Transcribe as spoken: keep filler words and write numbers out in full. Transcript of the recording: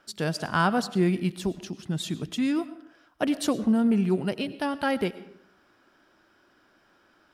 største arbejdsstyrke i to tusind og syvogtyve, og de to hundrede millioner indere, der i dag